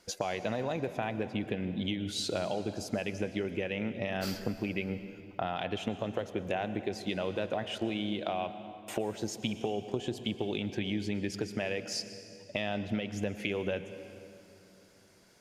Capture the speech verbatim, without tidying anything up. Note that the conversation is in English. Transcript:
fight. And I like the fact that you can use uh, all the cosmetics that you're getting and completing uh, additional contracts with that, because, you know, that actually uh, forces people, pushes people into using these cosmetics and makes them feel that